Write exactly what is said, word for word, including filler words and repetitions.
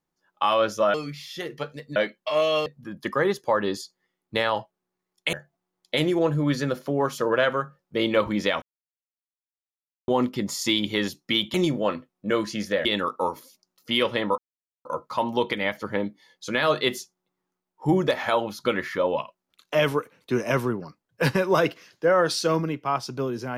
I was like, oh shit. But like, uh, the, the greatest part is now anyone who is in the force or whatever, they know he's out. One can see his beak. Anyone knows he's there or, or feel him or, or come looking after him. So now it's who the hell is going to show up? Every dude, everyone. Like there are so many possibilities. And I